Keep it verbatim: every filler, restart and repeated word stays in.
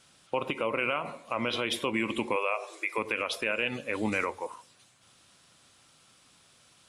Hortik aurrera, amesgaizto bihurtuko da bikote gaztearen eguneroko.